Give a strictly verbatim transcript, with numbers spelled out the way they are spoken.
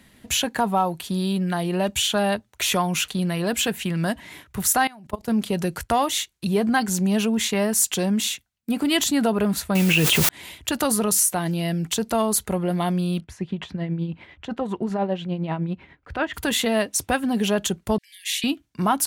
Kawałki, najlepsze książki, najlepsze filmy powstają po tym, kiedy ktoś jednak zmierzył się z czymś niekoniecznie dobrym w swoim życiu. Czy to z rozstaniem, czy to z problemami psychicznymi, czy to z uzależnieniami. Ktoś, kto się z pewnych rzeczy podnosi, ma co